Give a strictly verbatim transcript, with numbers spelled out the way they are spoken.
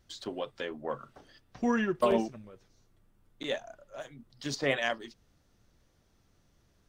to what they were. Who are you replacing so, them with? Yeah, I'm just saying average.